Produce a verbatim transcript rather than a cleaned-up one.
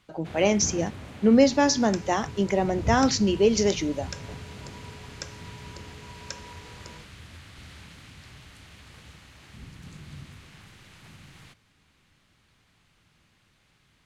La conferència només va esmentar incrementar els nivells d'ajuda.